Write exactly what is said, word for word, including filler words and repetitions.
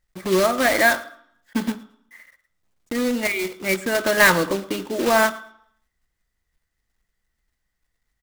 Hứa vậy đó. Chứ ngày ngày xưa tôi làm ở công ty cũ,